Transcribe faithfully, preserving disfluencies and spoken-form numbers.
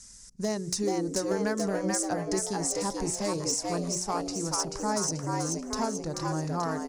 Then, too, then, the remembrance of Dickie's happy face when he thought he was surprising me tugged at my heart.